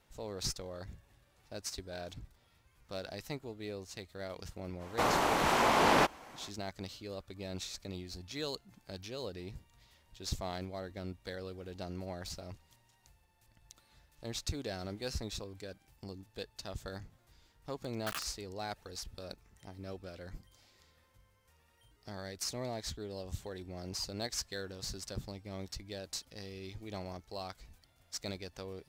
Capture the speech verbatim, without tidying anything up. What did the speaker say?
full restore. That's too bad. But I think we'll be able to take her out with one more race. She's not going to heal up again. She's going to use agil agility, which is fine. Water gun barely would have done more, so... There's two down. I'm guessing she'll get a little bit tougher. Hoping not to see a Lapras, but I know better. Alright, Snorlax grew to level forty-one, so next Gyarados is definitely going to get a... We don't want block. It's going to get the